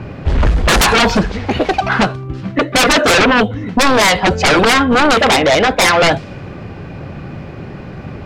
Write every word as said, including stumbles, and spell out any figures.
Nó phát triển đúng không? Nhưng mà thật sự á, nếu như các bạn để nó cao lên